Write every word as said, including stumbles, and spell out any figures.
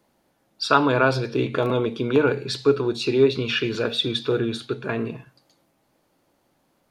Самые развитые экономики мира испытывают серьезнейшие за всю историю испытания.